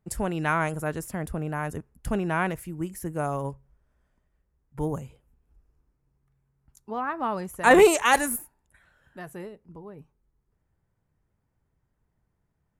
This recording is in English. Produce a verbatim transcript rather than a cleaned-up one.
twenty-nine, because I just turned twenty-nine, twenty-nine a few weeks ago. Boy. Well, I've always said. I mean, I just. That's it. Boy.